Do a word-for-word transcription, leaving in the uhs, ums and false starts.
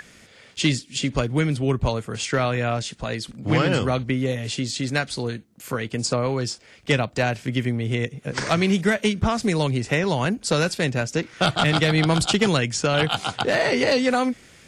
She's she played women's water polo for Australia. She plays women's wow. rugby. Yeah, she's she's an absolute freak. And so I always get up Dad for giving me hair. I mean, he gra- he passed me along his hairline, so that's fantastic, and gave me Mum's chicken legs. So yeah, yeah, you know.